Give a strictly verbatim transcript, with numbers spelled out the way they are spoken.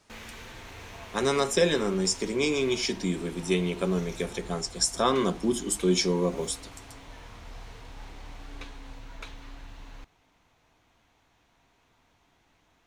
Она нацелена на искоренение нищеты и выведение экономики африканских стран на путь устойчивого роста.